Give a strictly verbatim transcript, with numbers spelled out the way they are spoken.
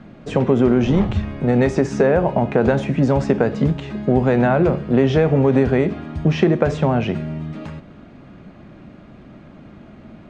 posologique n'est nécessaire en cas d'insuffisance hépatique ou rénale légère ou modérée ou chez les patients âgés.